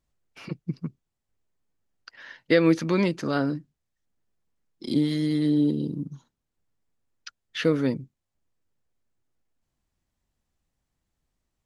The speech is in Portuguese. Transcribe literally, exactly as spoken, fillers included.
E é muito bonito lá, né? E deixa eu ver.